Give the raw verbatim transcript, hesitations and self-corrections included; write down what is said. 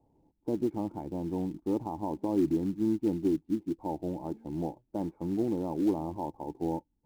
在这场海战中，泽塔号遭遇联军舰队集体炮轰而沉没，但成功的让乌兰号逃脱。